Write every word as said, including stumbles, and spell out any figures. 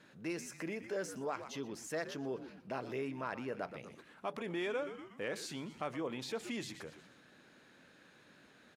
descritas no artigo sétimo da Lei Maria da Penha. A primeira é, sim, a violência física.